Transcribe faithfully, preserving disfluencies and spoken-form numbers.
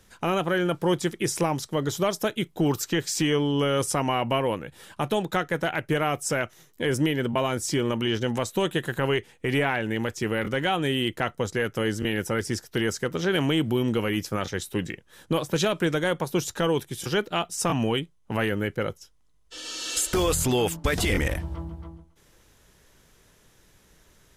Она направлена против исламского государства и курдских сил самообороны. О том, как эта операция изменит баланс сил на Ближнем Востоке, каковы реальные мотивы Эрдогана и как после этого изменятся российско-турецкие отношения, мы и будем говорить в нашей студии. Но сначала предлагаю послушать короткий сюжет о самой военной операции. сто слов по теме.